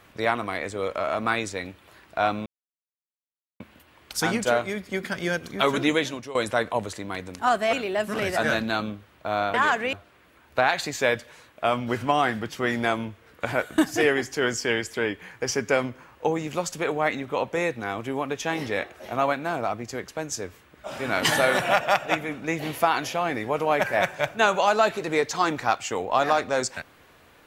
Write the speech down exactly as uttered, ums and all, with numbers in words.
The animators were uh, amazing. Um, so and, you, uh, you, you, you, you had... You oh, with the original drawings, they obviously made them. Oh, they're really lovely. Right. And then... Um, uh, ah, really? They actually said, um, with mine, between um, uh, Series two and Series three, they said, um, oh, you've lost a bit of weight and you've got a beard now, do you want to change it? And I went, no, that'd be too expensive. You know, so leave him, leave him fat and shiny, what do I care? No, but I like it to be a time capsule. I like those...